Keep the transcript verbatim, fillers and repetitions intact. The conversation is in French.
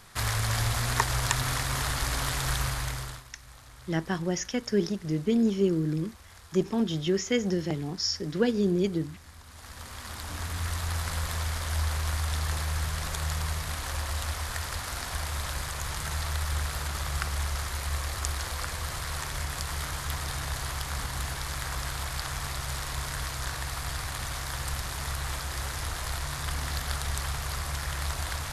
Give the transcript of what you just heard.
La paroisse catholique de Bénivay-Ollon dépend du diocèse de Valence, doyenné de